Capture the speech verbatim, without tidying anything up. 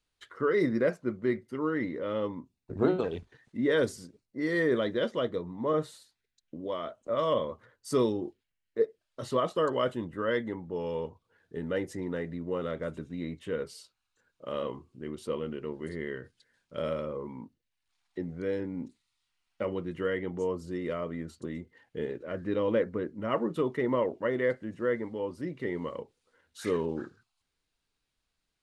It's crazy. That's the big three. Um, Really? yes, yeah, like that's like a must watch. Oh, so eh, so I started watching Dragon Ball in nineteen ninety-one. I got the V H S. Um, they were selling it over here. Um, and then I went to Dragon Ball Z, obviously, and I did all that. But Naruto came out right after Dragon Ball Z came out. So